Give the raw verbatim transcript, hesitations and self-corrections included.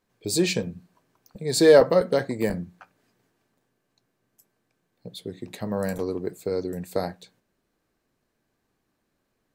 position. You can see our boat back again. Perhaps we could come around a little bit further, in fact.